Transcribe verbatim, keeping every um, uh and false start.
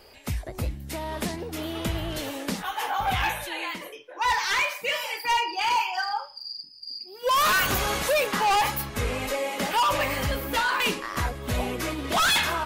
but it doesn't mean. Okay, hold on. Well, I still gonna say Yale. What? Wait, what? No, it's the side. What?